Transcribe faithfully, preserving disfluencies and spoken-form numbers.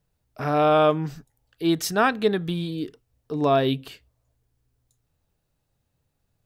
Um, it's not going to be like